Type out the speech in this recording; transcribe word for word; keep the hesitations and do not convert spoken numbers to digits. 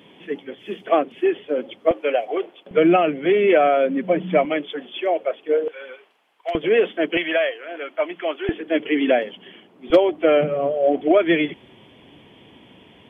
c'est que le six cent trente-six euh, du code de la route, de l'enlever euh, n'est pas nécessairement une solution parce que euh, conduire, c'est un privilège. Hein? Le permis de conduire, c'est un privilège. Nous autres, euh, on doit vérifier